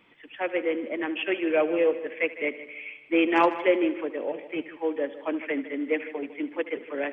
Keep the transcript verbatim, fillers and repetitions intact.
to travel, and, and I'm sure you're aware of the fact that they're now planning for the all-stakeholders conference, and therefore it's important for us